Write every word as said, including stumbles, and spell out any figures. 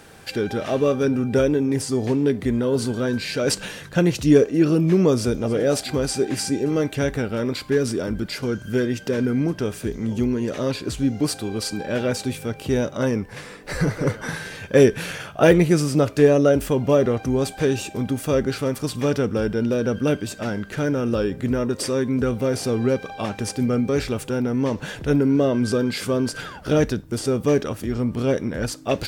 stellte. Aber wenn du deine nächste Runde genauso reinscheißt, kann ich dir ihre Nummer senden. Aber erst schmeiße ich sie in meinen Kerker rein und sperre sie ein. Bitch, heute werde ich deine Mutter ficken. Junge, ihr Arsch ist wie Bustouristen. Er reist durch Verkehr ein. Ey, eigentlich ist es nach der allein vorbei, doch du hast Pech und du feige Schwein frisst Weiterblei, denn leider bleib ich ein keinerlei Gnade zeigender weißer Rap-Artist, den beim Beischlaf deiner Mom, deine Mom seinen Schwanz reitet, bis er weit auf ihren Breiten erst abschließt.